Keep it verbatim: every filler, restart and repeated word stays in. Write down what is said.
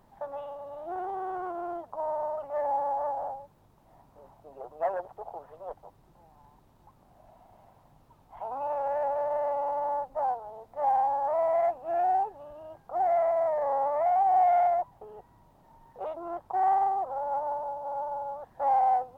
Снегуля. У меня никто хуже нету.